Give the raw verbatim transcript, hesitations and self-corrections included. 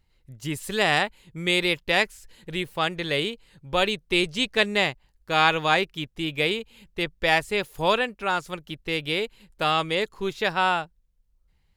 जिसलै मेरे tax refund लेई बड़ी तेजी कन्नै कारवाई कीती गेई ते पैसे फौरन ट्रांसफर कीते गे तां में खुश हा।